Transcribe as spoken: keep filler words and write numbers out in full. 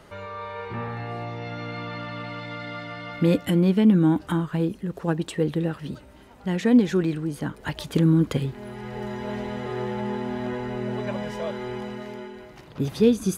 Mais un événement enraye le cours habituel de leur vie. La jeune et jolie Louisa a quitté le Monteil. Les vieilles